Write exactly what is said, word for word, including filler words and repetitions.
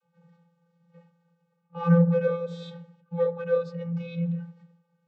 Poor widows, poor widows indeed.